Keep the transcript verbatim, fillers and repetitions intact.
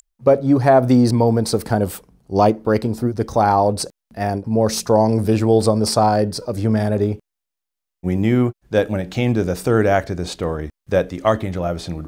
But you have these moments of kind of light breaking through the clouds and more strong visuals on the sides of humanity. We knew that when it came to the third act of this story, that the Archangel Avacyn would